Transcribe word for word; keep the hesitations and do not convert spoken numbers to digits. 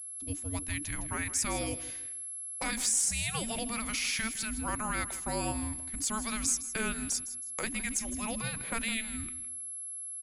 for what they do, right? So I've seen a little bit of a shift in rhetoric from conservatives, and I think it's a little bit heading